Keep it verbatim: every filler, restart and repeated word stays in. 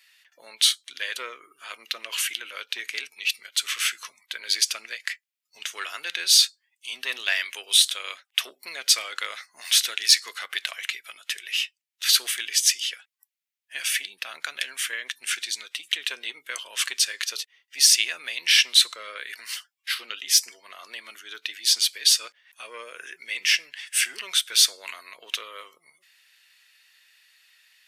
Und leider haben dann auch viele Leute ihr Geld nicht mehr zur Verfügung, denn es ist dann weg. Und wo landet es? In den Limebos der Tokenerzeuger und der Risikokapitalgeber natürlich. So viel ist sicher. Ja, vielen Dank an Alan Farrington für diesen Artikel, der nebenbei auch aufgezeigt hat, wie sehr Menschen, sogar eben Journalisten, wo man annehmen würde, die wissen es besser, aber Menschen, Führungspersonen oder